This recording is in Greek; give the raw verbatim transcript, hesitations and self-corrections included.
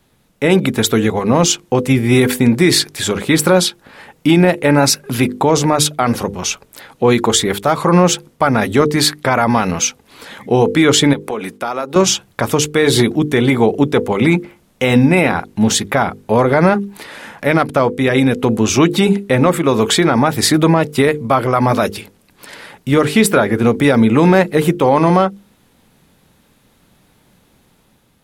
έγκυται στο γεγονός ότι διευθυντής της ορχήστρας είναι ένας δικός μας άνθρωπος, ο εικοσιεπτάχρονος Παναγιώτης Καραμάνος, ο οποίος είναι πολυτάλαντος, καθώς παίζει ούτε λίγο ούτε πολύ εννέα μουσικά όργανα, ένα από τα οποία είναι το μπουζούκι, ενώ φιλοδοξεί να μάθει σύντομα και μπαγλαμαδάκι. Η ορχήστρα για την οποία μιλούμε έχει το όνομα